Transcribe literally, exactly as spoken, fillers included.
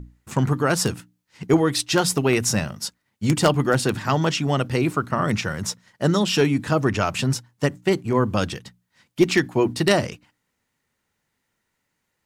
from Progressive. It works just the way it sounds. You tell Progressive how much you want to pay for car insurance, and they'll show you coverage options that fit your budget. Get your quote today